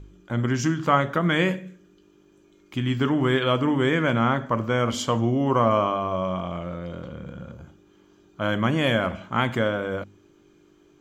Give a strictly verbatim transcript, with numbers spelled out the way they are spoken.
em risulta che a me che li druve, la druveve anche per dare sapore a, a maniera, anche